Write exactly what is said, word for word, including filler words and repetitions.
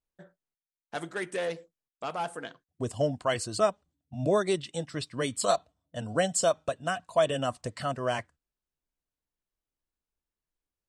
Have a great day. Bye-bye for now. With home prices up, mortgage interest rates up, and rents up, but not quite enough to counteract